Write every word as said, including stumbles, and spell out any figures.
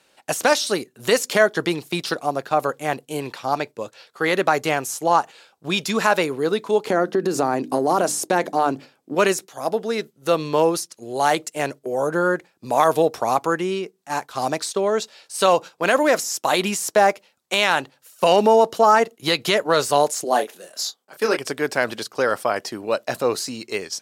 especially this character being featured on the cover and in comic book, created by Dan Slott. We do have a really cool character design, a lot of spec on what is probably the most liked and ordered Marvel property at comic stores. So whenever we have Spidey spec and FOMO applied, you get results like this. I feel like it's a good time to just clarify to what F O C is.